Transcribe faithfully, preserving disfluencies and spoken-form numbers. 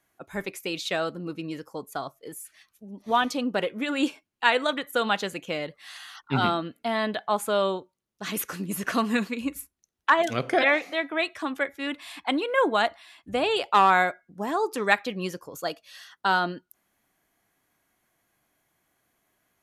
a perfect stage show. The movie musical itself is wanting, but it really, I loved it so much as a kid. Mm-hmm. Um, and also the High School Musical movies. I, okay. They're they're great comfort food. And you know what? They are well-directed musicals. Like, um,